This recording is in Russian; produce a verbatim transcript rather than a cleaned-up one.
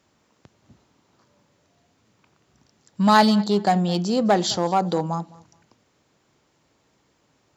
маленькие комедии большого дома